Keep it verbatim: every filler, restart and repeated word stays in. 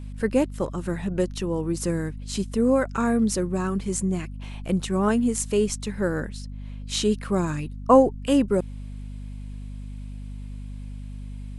Forgetful of her habitual reserve, she threw her arms around his neck, and drawing his face to hers, she cried, "Oh, Abram!"